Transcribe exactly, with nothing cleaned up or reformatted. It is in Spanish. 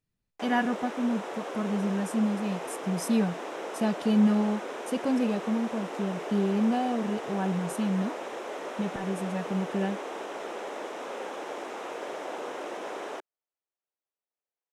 Era ropa como, po por decirlo así, no sé, exclusiva, o sea, que no se conseguía como en cualquier tienda o re o almacén, ¿no? Me parece, o sea, como que era